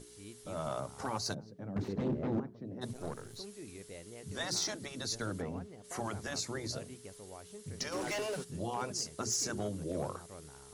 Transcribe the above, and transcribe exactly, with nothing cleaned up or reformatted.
uh, process in our state election headquarters. This should be disturbing for this reason. Dugin wants a civil war.